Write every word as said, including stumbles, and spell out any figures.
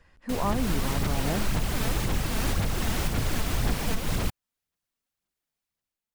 Who are you, my brother?